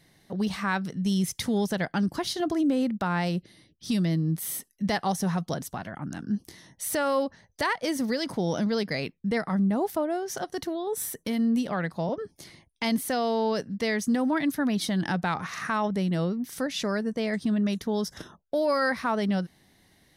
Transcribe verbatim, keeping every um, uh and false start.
We have these tools that are unquestionably made by humans that also have blood splatter on them. So that is really cool and really great. There are no photos of the tools in the article. And so there's no more information about how they know for sure that they are human-made tools or how they know